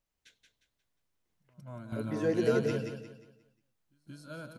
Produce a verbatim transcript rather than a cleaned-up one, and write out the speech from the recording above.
Aynen Biz öyle abi. değildik. Yani biz evet